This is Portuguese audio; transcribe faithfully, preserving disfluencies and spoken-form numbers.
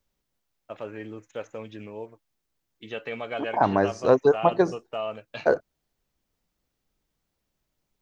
a fazer ilustração de novo. E já tem uma galera Ah, que já tá mas às vezes é uma avançada questão. total, né?